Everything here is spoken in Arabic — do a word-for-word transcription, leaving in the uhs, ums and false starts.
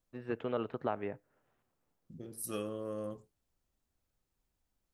دي الزيتونة اللي تطلع بيها. بالظبط.